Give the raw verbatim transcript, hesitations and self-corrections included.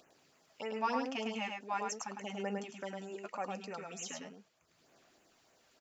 and one can have one's contentment differently according to your mission.